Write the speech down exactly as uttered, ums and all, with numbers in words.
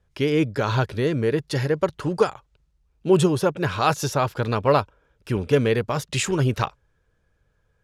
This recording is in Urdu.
کہ ایک گاہک نے میرے چہرے پر تھوکا۔ مجھے اسے اپنے ہاتھ سے صاف کرنا پڑا کیونکہ میرے پاس ٹشو نہیں تھا۔